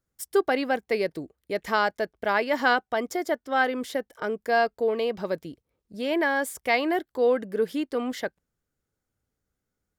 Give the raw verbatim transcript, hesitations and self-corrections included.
स्तु परिवर्तयतु, यथा तत् प्रायः पञ्चचत्वारिंशत् अङ्क कोणे भवति, येन स्कैनर् कोड् गृहीतुं शक्नोति।